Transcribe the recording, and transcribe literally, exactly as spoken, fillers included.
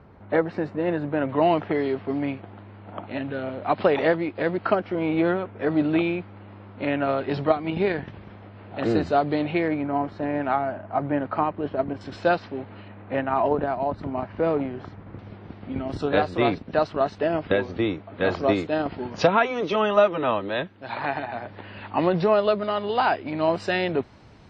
Ever since then, it's been a growing period for me. And uh, I played every every country in Europe, every league, and uh, it's brought me here. And mm. since I've been here, you know what I'm saying, I, I've been accomplished, I've been successful, and I owe that all to my failures. You know, so that's, that's what I, that's what I stand for. That's deep. That's, that's what deep. I stand for. So how you enjoying Lebanon, man? I'm enjoying Lebanon a lot. You know what I'm saying? The